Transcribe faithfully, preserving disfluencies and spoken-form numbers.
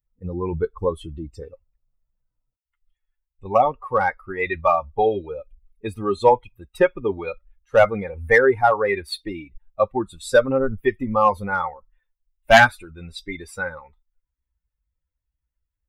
in a little bit closer detail. The loud crack created by a bullwhip is the result of the tip of the whip traveling at a very high rate of speed, upwards of seven hundred fifty miles an hour, faster than the speed of sound.